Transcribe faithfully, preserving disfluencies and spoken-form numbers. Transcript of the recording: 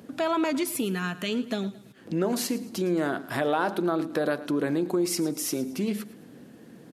pela medicina até então. Não se tinha relato na literatura nem conhecimento científico